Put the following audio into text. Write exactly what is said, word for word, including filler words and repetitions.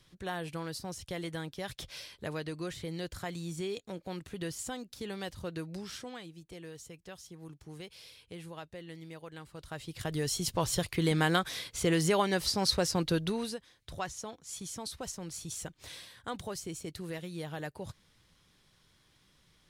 plage dans le sens Calais-Dunkerque. La voie de gauche est neutralisée. On compte plus de cinq kilomètres de bouchons. À éviter le secteur si vous le pouvez. Et je vous rappelle le numéro de l'infotrafic Radio six pour circuler malin. C'est le zéro neuf cent soixante-douze trois cents six cent soixante-six. Un procès s'est ouvert hier à la cour